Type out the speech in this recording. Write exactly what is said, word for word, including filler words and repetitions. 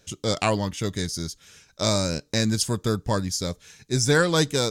uh, hour long showcases, uh, and it's for third party stuff. Is there like a